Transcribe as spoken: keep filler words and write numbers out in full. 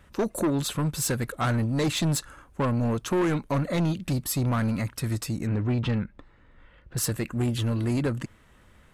for calls from Pacific Island nations for a moratorium on any deep-sea mining activity in the region. Pacific Regional Lead of the